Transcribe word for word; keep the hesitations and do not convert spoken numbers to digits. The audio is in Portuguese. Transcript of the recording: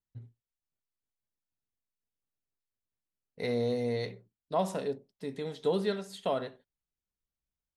É, nossa, eu te- tenho uns doze anos essa história.